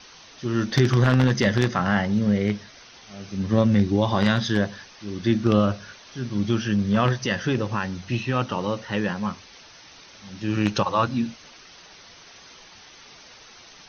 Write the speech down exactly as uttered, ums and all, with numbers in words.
就是推出他那个减税法案，因为呃怎么说，美国好像是有这个制度，就是你要是减税的话，你必须要找到裁员嘛，嗯，就是找到一。